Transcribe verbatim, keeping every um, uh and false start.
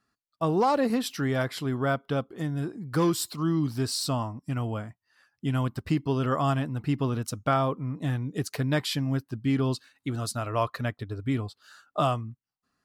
a lot of history actually wrapped up in it goes through this song in a way, you know, with the people that are on it and the people that it's about and, and its connection with the Beatles, even though it's not at all connected to the Beatles. Um,